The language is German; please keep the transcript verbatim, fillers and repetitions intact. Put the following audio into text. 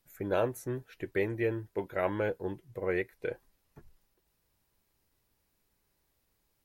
Finanzen, Stipendien, Programme und Projekte.